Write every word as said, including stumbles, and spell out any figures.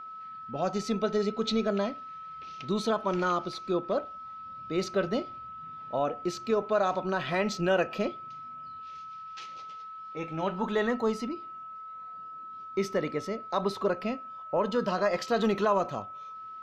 बहुत ही सिंपल तरीके से, कुछ नहीं करना है। दूसरा पन्ना आप इसके ऊपर पेस्ट कर दें और इसके ऊपर आप अपना हैंड्स न रखें। एक नोटबुक ले लें कोई सी भी, इस तरीके से अब उसको रखें और जो धागा एक्स्ट्रा जो निकला हुआ था